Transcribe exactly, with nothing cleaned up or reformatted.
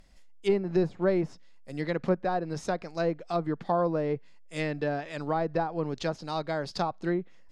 in this race, and you're going to put that in the second leg of your parlay and uh, and ride that one with Justin Allgaier's top three.